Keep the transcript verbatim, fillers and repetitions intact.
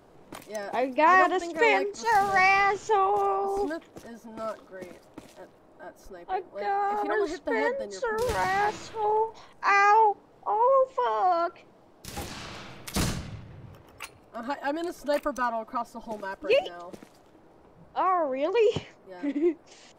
Yeah. I got I a Spencer asshole. Smith is not great at, at sniping. I like, got if you don't a hit the head, then you're Spencer asshole. Ow! Oh fuck! I'm, I'm in a sniper battle across the whole map right Yeet. now. Oh really? Yeah.